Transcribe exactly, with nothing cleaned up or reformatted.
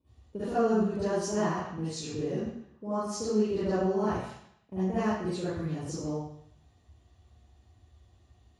The fellow who does that, Mister Bibb, wants to lead a double life, and that is reprehensible.